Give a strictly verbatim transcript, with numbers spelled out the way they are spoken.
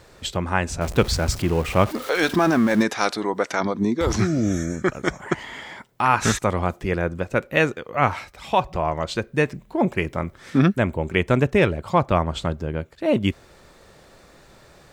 és tudom hány száz, több száz kilósak. Őt már nem mernéd hátulról betámadni, igaz? Hú, azt a rohadt életbe. Tehát ez ah, hatalmas, de, de konkrétan, uh-huh. nem konkrétan, de tényleg hatalmas nagy dögök. Együtt